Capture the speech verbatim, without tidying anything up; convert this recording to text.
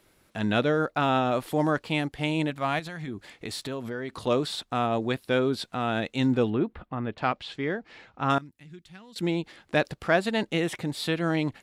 Another uh, former campaign advisor who is still very close uh, with those uh, in the loop on the top sphere, um, who tells me that the president is considering